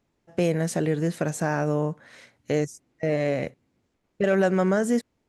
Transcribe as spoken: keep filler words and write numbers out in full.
pena salir disfrazado, este, pero las mamás